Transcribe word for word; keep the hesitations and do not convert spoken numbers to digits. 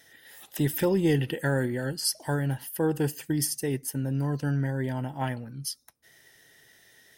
The affiliated areas are in a further three states in the Northern Mariana Islands.